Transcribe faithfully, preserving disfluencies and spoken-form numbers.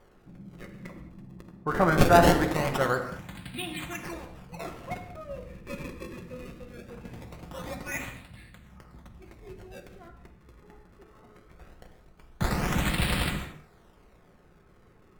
We're coming as fast as we can, Trevor.